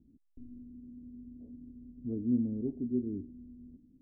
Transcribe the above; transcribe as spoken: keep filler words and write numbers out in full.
Возьми мою руку, держись.